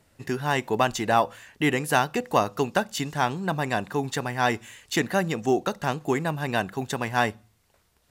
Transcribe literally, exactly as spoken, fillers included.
thứ hai của Ban chỉ đạo để đánh giá kết quả công tác chín tháng năm hai nghìn không trăm hai mươi hai, triển khai nhiệm vụ các tháng cuối năm hai nghìn không trăm hai mươi hai.